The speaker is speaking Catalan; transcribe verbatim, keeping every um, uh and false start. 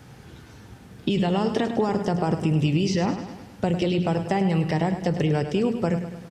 i de l'altra quarta part indivisa perquè li pertany amb caràcter privatiu per